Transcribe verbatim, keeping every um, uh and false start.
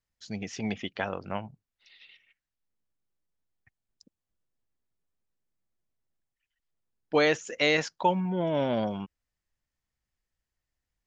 signi- significados, ¿no? Pues es como,